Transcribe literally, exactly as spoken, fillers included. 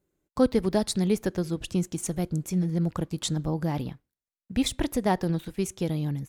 който е водач на листата за общински съветници на Демократична България. Бивш председател на Софийския районен